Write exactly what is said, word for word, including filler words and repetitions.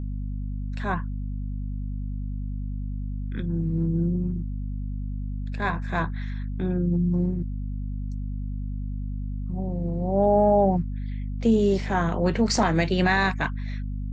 ค่ะ อืม ค่ะ ๆ อืม โอ้โฮ ดีค่ะ อุ๊ย ถูกสอนมาดีมากอะ